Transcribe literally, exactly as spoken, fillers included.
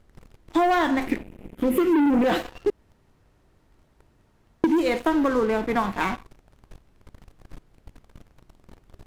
เพราะว่าเนี่ยคือซึ่งดูเรื่องพี่เอฟฟังบรรลุเรื่องพี่น้องคะ